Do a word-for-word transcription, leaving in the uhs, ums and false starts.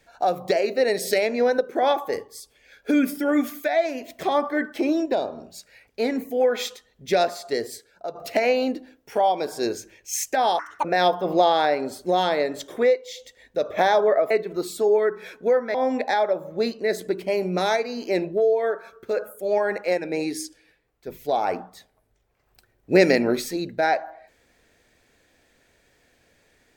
of David and Samuel and the prophets, who through faith conquered kingdoms, enforced justice, obtained promises, stopped the mouth of lions, lions, quenched the power of the edge of the sword, were made out of weakness, became mighty in war, put foreign enemies to flight. Women received back